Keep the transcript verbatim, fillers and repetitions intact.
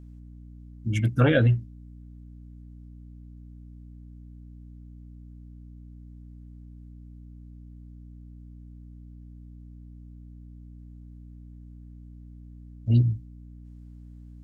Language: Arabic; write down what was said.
مش بالطريقه دي.